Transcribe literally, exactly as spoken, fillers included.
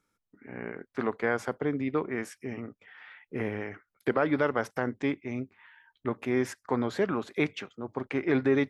eh, de lo que has aprendido es en, eh, te va a ayudar bastante en lo que es conocer los hechos, ¿no? Porque el derecho